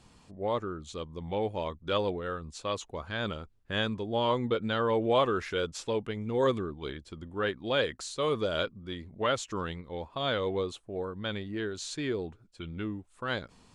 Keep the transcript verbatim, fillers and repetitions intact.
waters of the Mohawk, Delaware, and Susquehanna, and the long but narrow watershed sloping northerly to the Great Lakes, so that the westering Ohio was for many years sealed to New France.